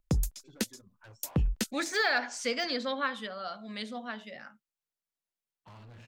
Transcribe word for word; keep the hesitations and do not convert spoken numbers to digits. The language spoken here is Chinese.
计算机的吗？还是化学的？不是，谁跟你说化学了？我没说化学啊。啊，那是